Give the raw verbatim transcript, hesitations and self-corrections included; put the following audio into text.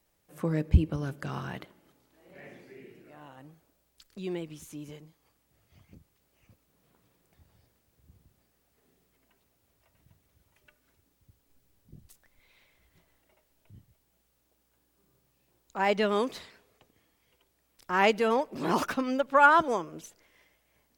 for a people of God. Thanks be to God. You may be seated. I don't, I don't welcome the problems.